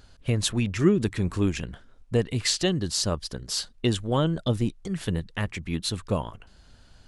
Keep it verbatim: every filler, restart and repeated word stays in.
Hence we drew the conclusion that extended substance is one of the infinite attributes of God.